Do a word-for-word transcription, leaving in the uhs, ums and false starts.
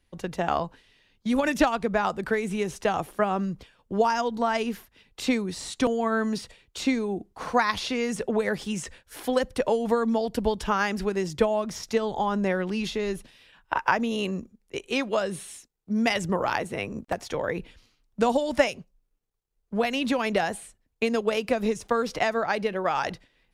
to tell. You want to talk about the craziest stuff, from wildlife to storms to crashes where he's flipped over multiple times with his dogs still on their leashes. I mean, it was mesmerizing, that story. The whole thing, when he joined us in the wake of his first ever Iditarod,